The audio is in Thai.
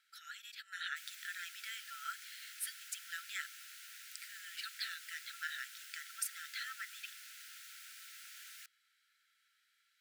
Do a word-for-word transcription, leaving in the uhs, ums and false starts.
ขอให้ได้ทำมาหากินอะไรไม่ได้เหรอซึ่งจริงๆแล้วเนี่ยคือช่องทางการทำมาหากินการโฆษณาถ้ามันไม่ผิด